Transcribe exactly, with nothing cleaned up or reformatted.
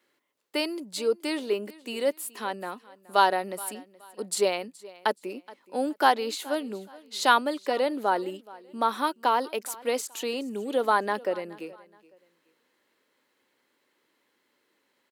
ਤਿੰਨ ਜਯੋਤਿਰਲਿੰਗ ਤੀਰਥ ਸਥਾਨਾਂ ਵਾਰਾਣਸੀ, ਉਜੈਨ ਅਤੇ ਓਅੰਕਾਰੇਸ਼ਵਰ ਨੂੰ ਸ਼ਾਮਲ ਕਰਨ ਵਾਲੀ ਮਹਾਕਾਲ ਐਕਸਪ੍ਰੈਸ ਟ੍ਰੇਨ ਨੂੰ ਰਵਾਨਾ ਕਰਨਗੇ।